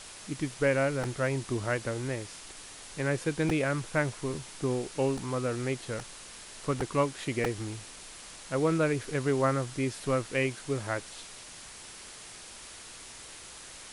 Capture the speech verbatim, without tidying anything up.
It is better than trying to hide our nest. And I certainly am thankful to old Mother Nature for the cloak she gave me. I wonder if every one of these twelve eggs will hatch.